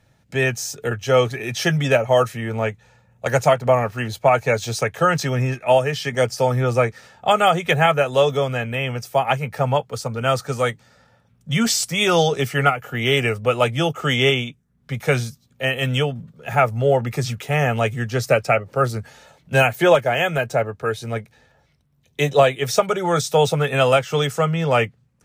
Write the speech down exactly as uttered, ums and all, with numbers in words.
bits or jokes. It shouldn't be that hard for you. And like, like I talked about on a previous podcast, just like Currency, when he all his shit got stolen, he was like, oh no, he can have that logo and that name. It's fine. I can come up with something else. Cause like you steal if you're not creative, but like you'll create because, and, and you'll have more because you can, like you're just that type of person. And I feel like I am that type of person. Like it, like if somebody were to steal something intellectually from me, like